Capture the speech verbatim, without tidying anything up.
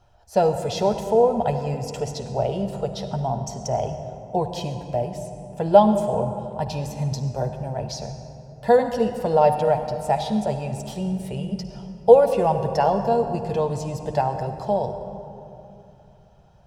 So for short form, I use Twisted Wave, which I'm on today, or Cubase. For long form, I'd use Hindenburg Narrator. Currently, for live directed sessions, I use Clean Feed, or if you're on Bidalgo, we could always use Bidalgo Call.